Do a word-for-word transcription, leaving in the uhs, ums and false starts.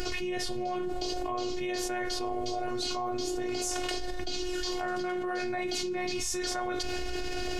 P S one on P S X or whatever it's called in the States. I remember in nineteen ninety-six I went